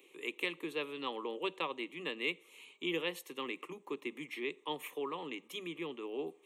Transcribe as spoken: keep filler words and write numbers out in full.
et quelques avenants l'ont retardé d'une année, il reste dans les clous côté budget en frôlant les dix millions d'euros